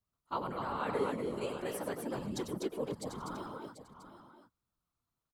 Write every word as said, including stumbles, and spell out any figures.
அவனோட ஆடு பிரசவத்துல அஞ்சு குஞ்சு போட்டுச்சா.